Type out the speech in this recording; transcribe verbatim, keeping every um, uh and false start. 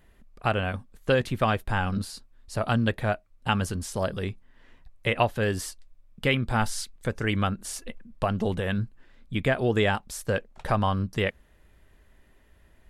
I don't know, thirty-five pounds, so undercut Amazon slightly. It offers Game Pass for three months bundled in. You get all the apps that come on the